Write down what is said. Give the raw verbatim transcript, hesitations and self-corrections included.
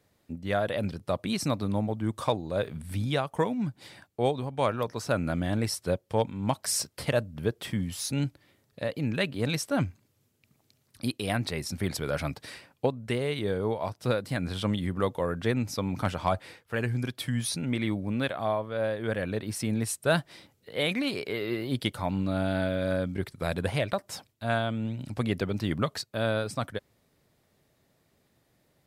De har endret A P I, sånn at nå må du kalle via Chrome, og du har bare lov til å sende med en liste på maks tretti tusen innlegg i en liste. I en JSON-fil, så vidt jeg har skjønt. Og det gjør jo at tjenester som uBlock Origin, som kanskje har flere hundre tusen millioner av U R L-er i sin liste, egentlig ikke kan uh, bruke dette her i det hele tatt. Um, på GitHuben til uBlock uh, snakker de